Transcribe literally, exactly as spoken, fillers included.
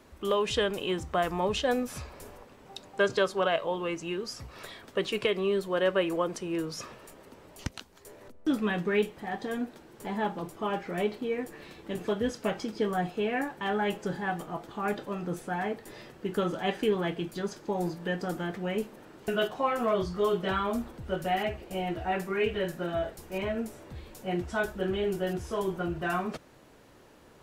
lotion is by Motions. That's just what I always use, but you can use whatever you want to use. This is my braid pattern. I have a part right here, and for this particular hair I like to have a part on the side because I feel like it just falls better that way. And the cornrows go down the back, and I braided the ends and tucked them in, then sewed them down.